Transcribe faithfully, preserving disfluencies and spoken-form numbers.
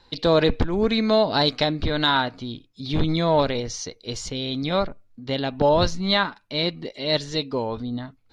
Vincitore plurimo ai campionati juniores e senior della Bosnia ed Erzegovina.